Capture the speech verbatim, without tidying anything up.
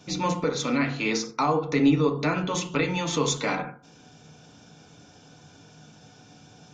mismos personajes ha obtenido tantos premios Óscar.